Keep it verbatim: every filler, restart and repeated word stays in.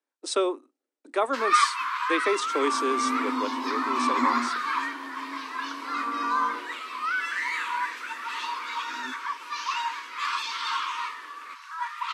So governments, they face choices with what to do with these signals.